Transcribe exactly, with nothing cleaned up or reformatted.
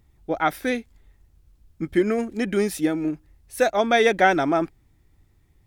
wɔ afe mpenu ne dunsia mu sɛ ɔmmɛyɛ Ghana man